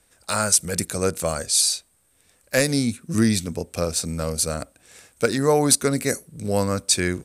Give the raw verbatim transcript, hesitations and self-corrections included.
as medical advice. Any reasonable person knows that. But you're always going to get one or two